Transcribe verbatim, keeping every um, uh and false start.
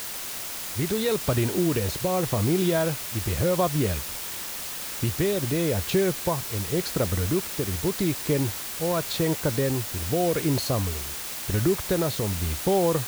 Vill du hjälpa din Odens barnfamiljer? Vi behöver hjälp. Vi ber dig att köpa en extra produkter i butiken och att skänka den till vår insamling. Produkterna som vi får